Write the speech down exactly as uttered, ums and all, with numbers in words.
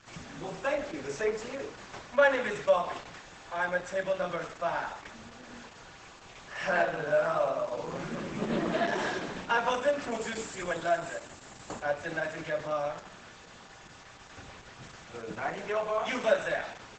Well, thank you. The same to you. My name is Bobby. I'm at table number five. Hello. I was introduced to you in London at the Nightingale Bar. The Nightingale Bar? You were there.